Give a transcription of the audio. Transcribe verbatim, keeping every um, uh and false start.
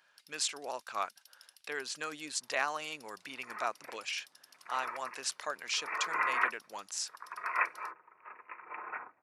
Mister Walcott, there is no use dallying or beating about the bush. I want this partnership terminated at once.